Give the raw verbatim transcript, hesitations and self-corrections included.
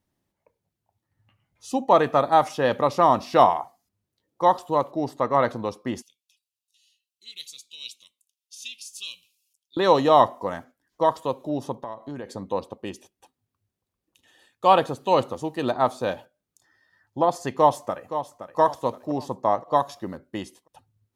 Suparitar F C Prashant Shah, kaksituhattakuusisataakahdeksantoista pistettä. yhdeksäntoista. Six Sub. Leo Jaakkonen, kaksituhattakuusisataayhdeksäntoista pistettä. kahdeksantoista. Sukille F C. Lassi Kastari, Kastari kaksituhattakuusisataakaksikymmentä pistettä.